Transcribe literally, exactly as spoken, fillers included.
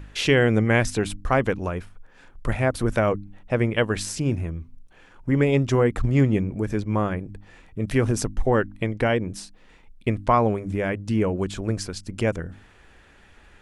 share in the Master's private life, perhaps without having ever seen him. We may enjoy communion with his mind and feel his support and guidance in following the ideal which links us together.